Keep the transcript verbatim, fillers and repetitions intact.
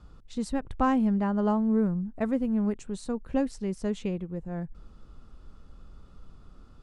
She swept by him down the long room, everything in which was so closely associated with her.